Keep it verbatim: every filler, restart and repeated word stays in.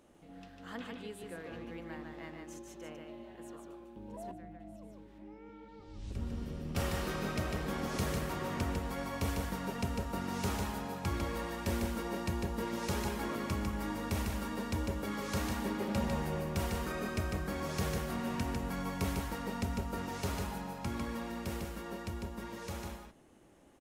A hundred years ago in Greenland and today as well. It's been very nice.